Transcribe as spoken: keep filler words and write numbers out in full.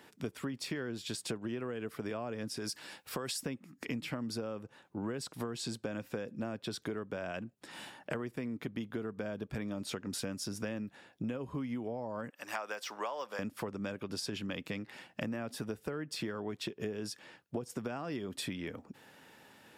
the three tiers, just to reiterate it for the audience, is first think in terms of risk versus benefit, not just good or bad. Everything could be good or bad depending on circumstances. Then know who you are and how that's relevant for the medical decision making. And now to the third tier, which is what's the value to you?